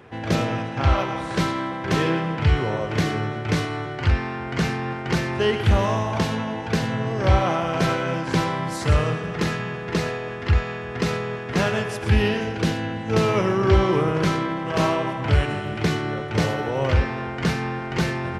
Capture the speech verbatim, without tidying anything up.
house in New Orleans. They call rising sun, and it's been the ruin of many a poor boy.